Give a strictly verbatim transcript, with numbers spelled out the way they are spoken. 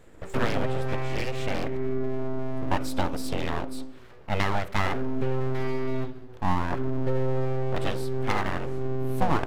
three, which is the G shape. Let's start with C notes. And now we've got R, which is pattern four.